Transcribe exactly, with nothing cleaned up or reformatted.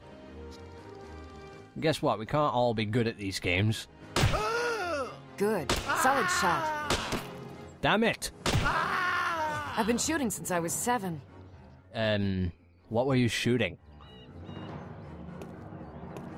Guess what? We can't all be good at these games. Good. Solid shot. Damn it. I've been shooting since I was seven. Um, what were you shooting?